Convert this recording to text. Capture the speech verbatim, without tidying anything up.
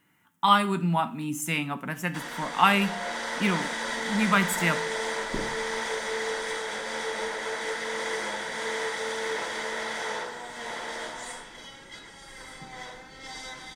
I wouldn't want me staying up, and I've said this before, I, you know, we might stay up.